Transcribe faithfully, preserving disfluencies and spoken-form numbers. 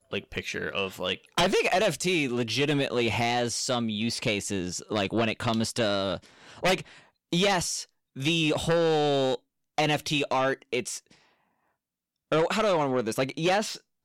like picture of like. I think N F T legitimately has some use cases, like when it comes to, like, yes, the whole N F T art. It's, or how do I want to word this? Like, yes,